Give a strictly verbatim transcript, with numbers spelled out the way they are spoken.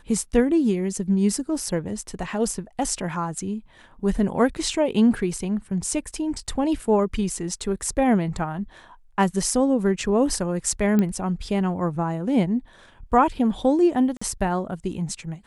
His thirty years of musical service to the House of Esterházy, with an orchestra increasing from sixteen to twenty-four pieces to experiment on, as the solo virtuoso experiments on piano or violin, brought him wholly under the spell of the instrument.